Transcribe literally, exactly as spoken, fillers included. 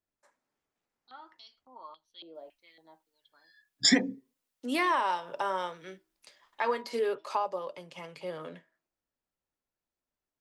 Okay, cool. So you liked it enough to go twice? Yeah. Um, I went to Cabo and Cancun.